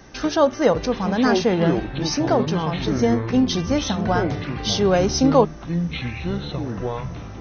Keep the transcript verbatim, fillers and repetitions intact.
出售自有住房的纳税人与新购住房之间应直接相关，须为新购应直接相关。